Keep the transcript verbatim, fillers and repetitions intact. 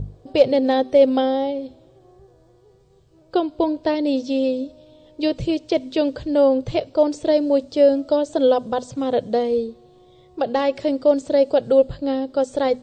ពាក្យអ្នកណាទេម៉ែកំពុងតែនិយាយយោធាចិត្តយងក្នុងធាក់កូនស្រីមួយជើងក៏សន្លប់បាត់ស្មារតីម្ដាយឃើញកូនស្រីគាត់ដួលផ្ងាក៏ស្រែក